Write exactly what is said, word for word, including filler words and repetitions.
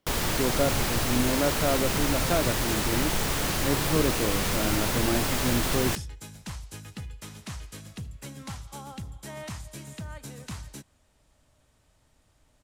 tocar pues no la caga, pues la caga, ¿sí me entiendes? Eso sobre todo, o sea, en la toma de decisiones pues